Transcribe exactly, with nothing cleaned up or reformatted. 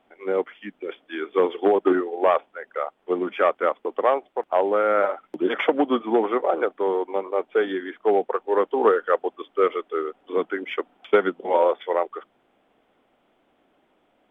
необхідності за згодою власника вилучати автотранспорт. Але якщо будуть зловживання, то на, на це є військова прокуратура, яка буде стежити за тим, щоб все відбувалося в рамках